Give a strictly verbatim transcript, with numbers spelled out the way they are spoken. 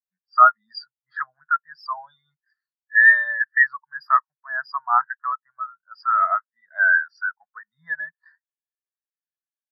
sabe? Isso me chamou muita atenção e é, fez eu começar a acompanhar essa marca, que ela tem uma, essa, essa companhia, né?